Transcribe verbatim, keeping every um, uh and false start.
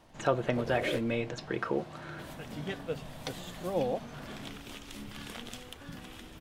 That's how the thing was actually made. That's pretty cool. But you get the, the straw